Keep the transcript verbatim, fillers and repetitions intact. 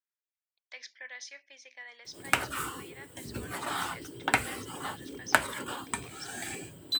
L'exploració física de l'espai és produïda pels vortexes lunars i naus espacials robòtiques.